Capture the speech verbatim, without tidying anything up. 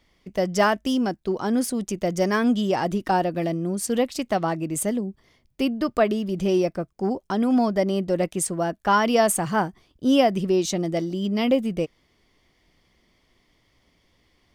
ಅನುಸೂಚಿತ ಜಾತಿ ಮತ್ತು ಅನುಸೂಚಿತ ಜನಾಂಗೀಯ ಅಧಿಕಾರಗಳನ್ನು ಸುರಕ್ಷಿತವಾಗಿರಿಸಲು ತಿದ್ದುಪಡಿ ವಿಧೇಯಕಕ್ಕೂ ಅನುಮೋದನೆ ದೊರಕಿಸುವ ಕಾರ್ಯ ಸಹ ಈ ಅಧಿವೇಶನದಲ್ಲಿ ನಡೆದಿದೆ.